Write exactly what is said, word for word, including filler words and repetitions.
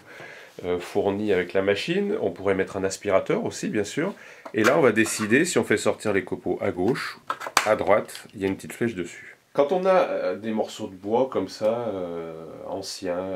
euh, fourni avec la machine. On pourrait mettre un aspirateur aussi, bien sûr. Et là, on va décider si on fait sortir les copeaux à gauche, à droite. Il y a une petite flèche dessus. Quand on a des morceaux de bois comme ça, euh, anciens,